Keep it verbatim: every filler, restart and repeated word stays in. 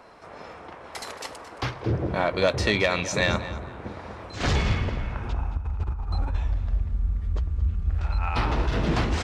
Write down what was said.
Alright, we got two guns now.